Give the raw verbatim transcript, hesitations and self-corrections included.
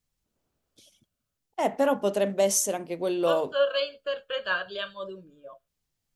Eh, però potrebbe essere anche quello. Posso reinterpretarli a modo mio.